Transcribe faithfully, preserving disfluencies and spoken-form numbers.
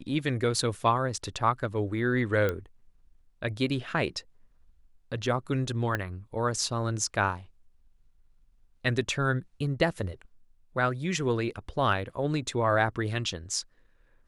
even go so far as to talk of a weary road, a giddy height, a jocund morning, or a sullen sky. And the term indefinite, while usually applied only to our apprehensions,